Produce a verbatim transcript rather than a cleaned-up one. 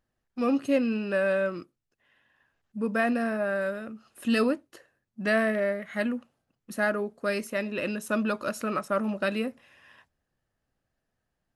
ممكن آم، بوبانا فلويد ده حلو، سعره كويس يعني، لان الصن بلوك اصلا اسعارهم غالية.